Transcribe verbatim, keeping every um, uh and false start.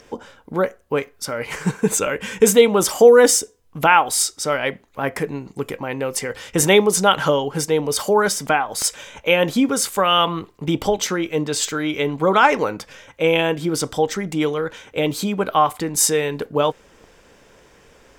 Right, wait, sorry, sorry. His name was Horace Vouse. Sorry, I, I couldn't look at my notes here. His name was not Ho. His name was Horace Vouse. And he was from the poultry industry in Rhode Island. And he was a poultry dealer. And he would often send, well...